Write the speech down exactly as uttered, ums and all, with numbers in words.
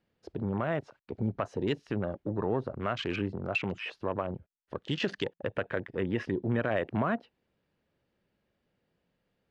воспринимается как непосредственная угроза нашей жизни, нашему существованию. Фактически, это как если умирает мать,